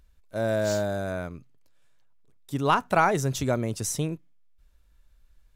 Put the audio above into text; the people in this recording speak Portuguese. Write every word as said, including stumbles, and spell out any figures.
É... Que lá atrás, antigamente, assim,